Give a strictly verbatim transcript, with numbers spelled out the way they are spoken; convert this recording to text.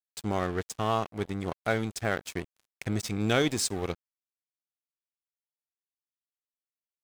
tomorrow retire within your own territory, committing no disorder